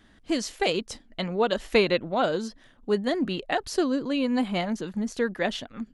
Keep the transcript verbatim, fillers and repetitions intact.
His fate, and what a fate it was, would then be absolutely in the hands of Mister Gresham.